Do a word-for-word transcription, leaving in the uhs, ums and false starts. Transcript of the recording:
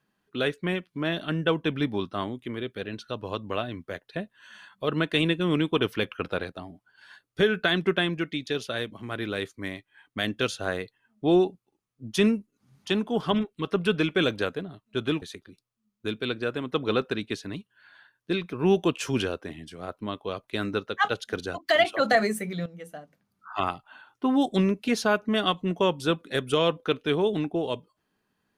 Life में मैं undoubtedly बोलता हूँ कि मेरे पेरेंट्स का बहुत बड़ा इम्पैक्ट है और मैं कहीं न कहीं उन्हीं को रिफ्लेक्ट करता रहता हूँ। फिर टाइम टू टाइम जो टीचर्स आए हमारी लाइफ में, मेंटर्स आए, वो जिन जिनको हम मतलब जो दिल पे लग जाते हैं ना, जो दिल बेसिकली दिल पे लग जाते हैं मतलब गलत तरीके से नहीं, दिल रूह को छू जाते हैं, जो आत्मा को आपके अंदर तक अब टच कर वो जाते हैं कनेक्ट होता है बेसिकली उनके साथ। हाँ, तो वो उनके साथ में आप उनको ऑब्ज़र्व एब्ज़ॉर्ब करते हो, उनको अब